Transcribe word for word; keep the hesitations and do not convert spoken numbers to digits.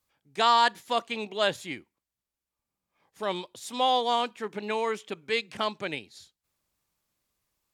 God fucking bless you. From small entrepreneurs to big companies.